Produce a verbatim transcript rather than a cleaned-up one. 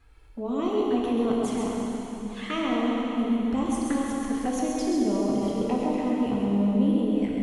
Why, I cannot tell. How, and you'd best ask Professor Tyndall if you ever had the honor of meeting him.